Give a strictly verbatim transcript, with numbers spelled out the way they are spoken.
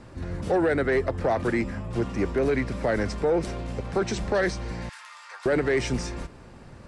or renovate a property with the ability to finance both the purchase price, renovations,